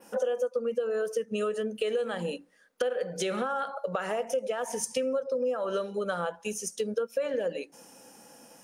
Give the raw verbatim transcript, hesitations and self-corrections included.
तुम्ही जर व्यवस्थित नियोजन केलं नाही तर जेव्हा बाहेरच्या ज्या सिस्टीमवर तुम्ही अवलंबून आहात ती सिस्टीम जर फेल झाली